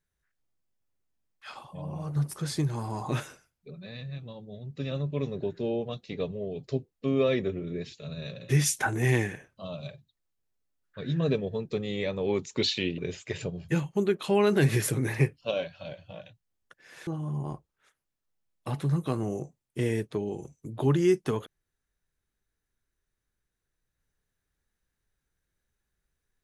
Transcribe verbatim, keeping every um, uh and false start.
ああ、懐かしいな。よね。まあもう本当にあの頃の後藤真希がもうトップアイドルでしたね。でしたね。はい。まあ、今でも本当にあのお美しいですけども。いや、本当に変わらないですよね。はいはいはい。ああ、あとなんかあの、えっと、ゴリエってわか